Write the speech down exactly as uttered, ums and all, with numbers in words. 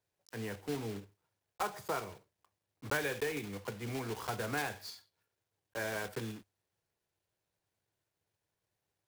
أن يكونوا أكثر بلدين يقدمون له خدمات في